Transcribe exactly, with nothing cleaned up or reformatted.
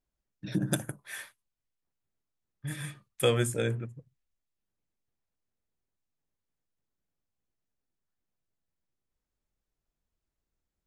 طب اسأل انت.